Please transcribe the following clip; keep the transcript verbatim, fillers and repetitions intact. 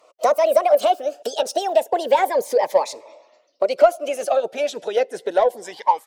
Dort soll die Sonde uns helfen, die Entstehung des Universums zu erforschen. Und die Kosten dieses europäischen Projektes belaufen sich auf